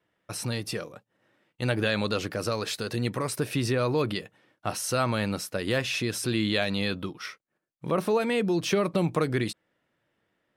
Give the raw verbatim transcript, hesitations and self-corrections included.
прекрасное тело. Иногда ему даже казалось, что это не просто физиология, а самое настоящее слияние душ. Варфоломей был чертом прогрессивным.